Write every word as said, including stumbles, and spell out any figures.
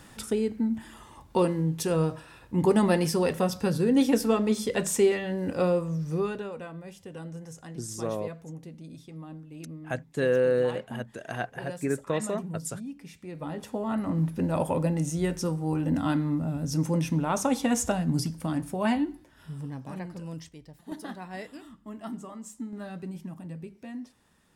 treten. Und äh, im Grunde, wenn ich so etwas Persönliches über mich erzählen äh, würde oder möchte, dann sind es eigentlich zwei بالظبط. Schwerpunkte, die ich in meinem Leben هت jetzt begleiten. هت ه- Das هتجيب ist einmal الطاسة die هتسخ Musik. Ich spiele Waldhorn und bin da auch organisiert, sowohl in einem äh, symphonischen Blasorchester, im Musikverein Vorhelm. Wunderbar, da Und, können wir uns später kurz unterhalten. und ansonsten äh, bin ich noch in der Big Band.